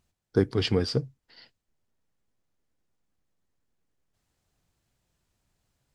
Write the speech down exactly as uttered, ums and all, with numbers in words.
Tek başımaysa.